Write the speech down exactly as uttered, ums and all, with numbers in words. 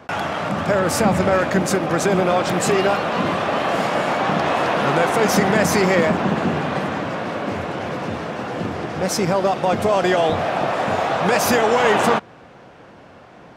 A pair of South Americans in Brazil and Argentina. And they're facing Messi here. Messi held up by Guardiola. Messi away from...